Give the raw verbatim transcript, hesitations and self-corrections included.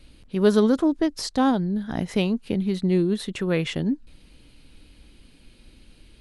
He was a little bit stunned, I think, in his new situation.